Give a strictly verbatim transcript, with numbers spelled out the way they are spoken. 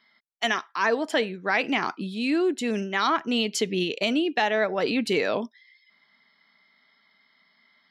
And I, I will tell you right now, you do not need to be any better at what you do.